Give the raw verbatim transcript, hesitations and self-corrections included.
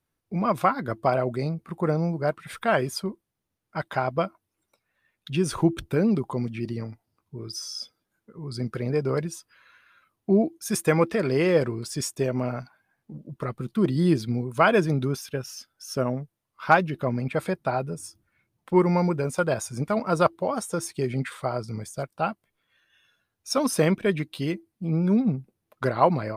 uma vaga para alguém procurando um lugar para ficar. Isso acaba disruptando, como diriam os, os empreendedores, o sistema hoteleiro, o sistema, o próprio turismo. Várias indústrias são radicalmente afetadas por uma mudança dessas. Então, as apostas que a gente faz numa startup são sempre a de que, em um grau maior,